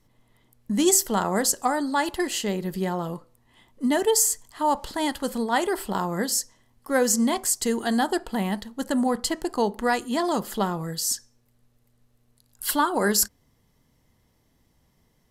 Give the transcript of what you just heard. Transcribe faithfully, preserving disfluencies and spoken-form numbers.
These flowers are a lighter shade of yellow. Notice how a plant with lighter flowers grows next to another plant with the more typical bright yellow flowers. Flowers